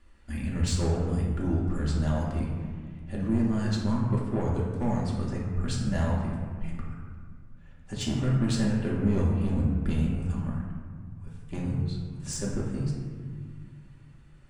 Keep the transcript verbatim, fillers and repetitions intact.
My inner soul, my dual personality, had realized long before that Florence was a personality from paper, that she represented a real human being with a heart, with feelings, with sympathies,